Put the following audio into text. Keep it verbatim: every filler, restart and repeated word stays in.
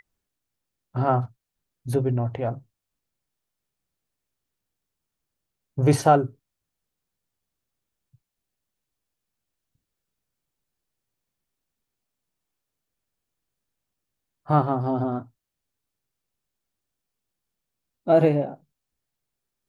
हाँ, जुबिन नौटियाल। विशाल। हाँ हाँ हाँ हाँ। अरे यार,